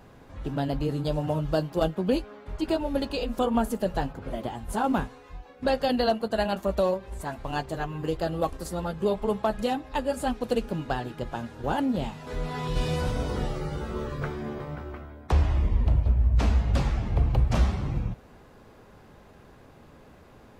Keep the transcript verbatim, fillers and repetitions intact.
di mana dirinya memohon bantuan publik jika memiliki informasi tentang keberadaan Salma. Bahkan dalam keterangan foto, sang pengacara memberikan waktu selama dua puluh empat jam agar sang putri kembali ke pangkuannya.